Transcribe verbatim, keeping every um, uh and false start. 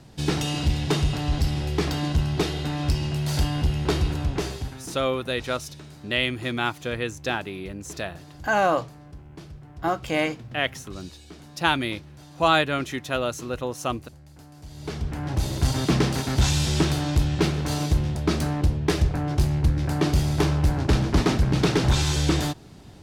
So they just name him after his daddy instead. Oh, okay. Excellent. Tammy, why don't you tell us a little something?